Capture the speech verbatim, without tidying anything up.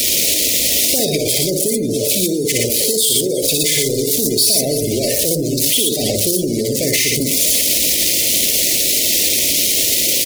代表团的归伍意味着科索沃将成为布鲁塞尔以外欧盟最大的公务员办事部。